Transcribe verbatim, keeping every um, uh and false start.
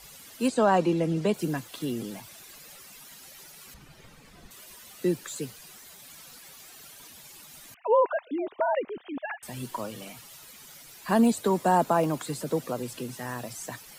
Isoäidilleni Betty McKeelle. Yksi. Hikoilee. Hän istuu pääpainuksissa tuplaviskinsä ääressä.